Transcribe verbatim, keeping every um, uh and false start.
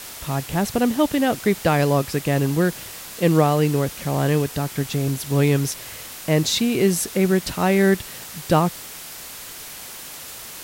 podcast, but I'm helping out Grief Dialogues again, and we're in Raleigh, North Carolina with Doctor James Williams, and she is a retired doc.